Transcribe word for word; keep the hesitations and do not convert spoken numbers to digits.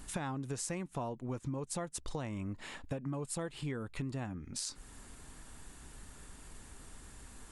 found the same fault with Mozart's playing that Mozart here condemns.